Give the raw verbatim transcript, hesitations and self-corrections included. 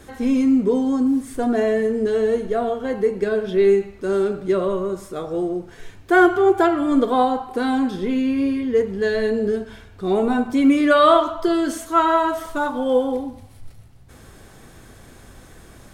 Une bonne semaine, y aurait dégagé un biosaro, un pantalon de rate, un gilet de laine, comme un petit milord te sera faro.